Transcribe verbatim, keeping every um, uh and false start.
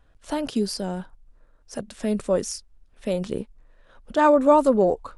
"Thank you, sir," said the faint voice, faintly, "but I would rather walk."